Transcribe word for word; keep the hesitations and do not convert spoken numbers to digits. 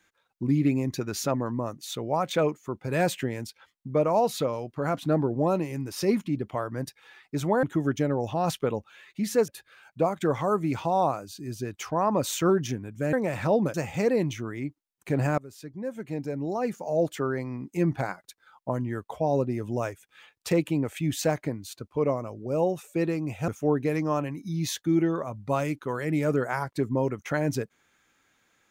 leading into the summer months. So watch out for pedestrians, but also perhaps number one in the safety department is Vancouver General Hospital. He says Doctor Harvey Hawes is a trauma surgeon. Wearing a helmet, a head injury can have a significant and life-altering impact on your quality of life. Taking a few seconds to put on a well-fitting helmet before getting on an e-scooter, a bike, or any other active mode of transit